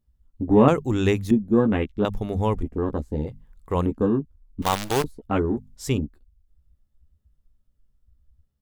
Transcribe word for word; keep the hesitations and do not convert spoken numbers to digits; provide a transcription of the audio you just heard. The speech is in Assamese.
গোৱাৰ উল্লেখযোগ্য নাইটক্লাবসমূহৰ ভিতৰত আছে ক্ৰনিকল, মাম্বোছ আৰু চিঙ্ক।